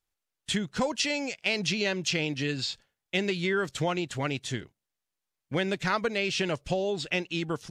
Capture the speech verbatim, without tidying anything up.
to coaching and G M changes in the year of twenty twenty-two, when the combination of Poles and Eberflus